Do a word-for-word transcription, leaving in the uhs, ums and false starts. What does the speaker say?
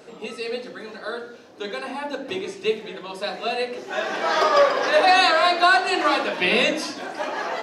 His image and bring them to earth, they're gonna have the biggest dick and be the most athletic. Yeah, right? God didn't ride the bench.